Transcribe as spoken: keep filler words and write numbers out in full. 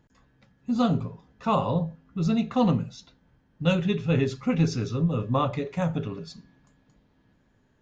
His uncle, Karl, was an economist, noted for his criticism of market capitalism.